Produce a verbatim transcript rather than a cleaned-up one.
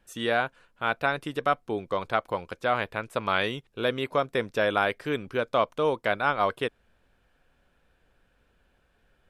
เซียหาทางที่จะปรับปรุงกองทัพของเขาเจ้าให้ทันสมัยและมีความเต็มใจหลายขึ้นเพื่อตอบโต้การอ้างเอาเขต